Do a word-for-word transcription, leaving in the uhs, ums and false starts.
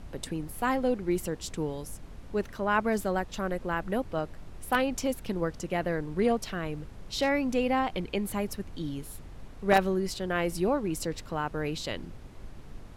between siloed research tools. With Collabra's Electronic Lab Notebook, scientists can work together in real time, sharing data and insights with ease. Revolutionize your research collaboration.